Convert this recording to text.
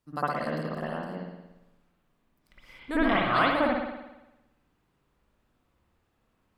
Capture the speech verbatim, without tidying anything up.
bakteeriooperaatio. No näin aikoina